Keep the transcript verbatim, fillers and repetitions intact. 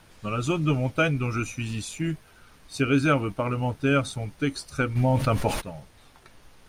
Dans la zone de montagne dont je suis issu, ces réserves parlementaires sont extrêmement importantes.